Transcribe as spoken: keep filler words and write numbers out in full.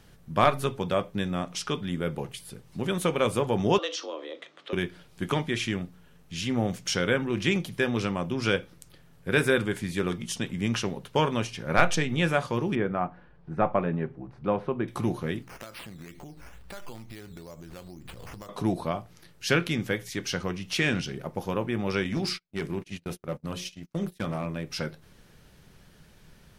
bardzo podatny na szkodliwe bodźce. Mówiąc obrazowo, młody człowiek, który wykąpie się zimą w Przeręblu, dzięki temu, że ma duże rezerwy fizjologiczne i większą odporność, raczej nie zachoruje na zapalenie płuc. Dla osoby kruchej w starszym wieku ta kąpiel byłaby zabójcza. Osoba krucha wszelkie infekcje przechodzi ciężej, a po chorobie może już nie wrócić do sprawności funkcjonalnej przed